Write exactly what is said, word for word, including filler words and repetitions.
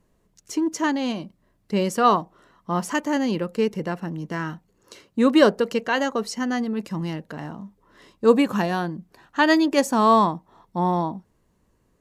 칭찬에 대해서 어, 사탄은 이렇게 대답합니다. 욥이 어떻게 까닭없이 하나님을 경외할까요? 욥이 과연 하나님께서 어,